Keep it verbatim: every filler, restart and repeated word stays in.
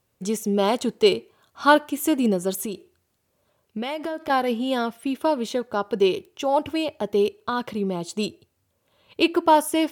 ਜਿਸ ਮੈਚ ਉੱਤੇ ਹਰ ਕਿਸੇ ਦੀ ਨਜ਼ਰ ਸੀ। ਮੈਂ ਗੱਲ ਕਰ ਰਹੀ ਹਾਂ ਫੀਫਾ ਵਿਸ਼ਵ ਕੱਪ ਦੇ ਚੌਂਹਠਵੇਂ ਅਤੇ ਆਖਰੀ ਮੈਚ ਦੀ। ਇੱਕ ਪਾਸੇ